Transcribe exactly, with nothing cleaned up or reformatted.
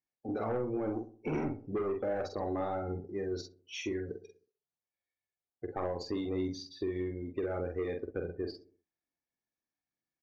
The only one really fast on mine is Sherritt, because he needs to get out ahead to put up his